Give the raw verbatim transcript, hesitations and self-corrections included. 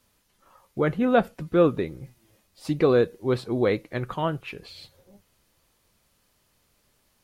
When he left the building, Sigalet was awake and conscious.